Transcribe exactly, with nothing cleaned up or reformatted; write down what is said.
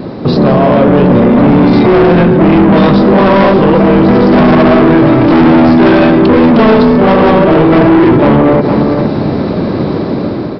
Star in the east, and we must follow. There's a star in the east, and we must follow everyone.